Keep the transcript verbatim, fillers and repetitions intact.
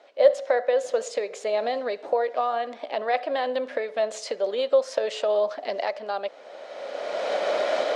Its purpose was to examine, report on, and recommend improvements to the legal, social, and economic